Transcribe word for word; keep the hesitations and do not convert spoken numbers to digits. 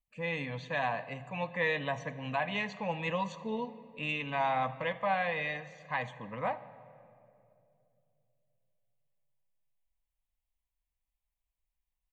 Okey, o sea, es como que la secundaria es como middle school y la prepa es high school, ¿verdad?